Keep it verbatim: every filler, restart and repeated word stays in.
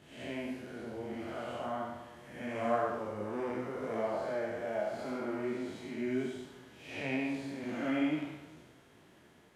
changes that will be touched on in the article. But really quickly, I'll say that some of the reasons to use chains in cleaning